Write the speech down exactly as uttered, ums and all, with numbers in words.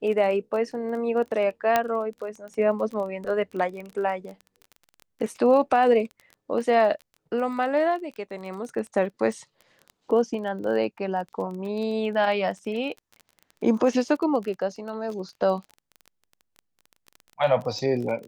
Y de ahí pues un amigo traía carro y pues nos íbamos moviendo de playa en playa. Estuvo padre. O sea, lo malo era de que teníamos que estar pues cocinando de que la comida y así. Y pues eso como que casi no me gustó. Bueno, pues sí, la-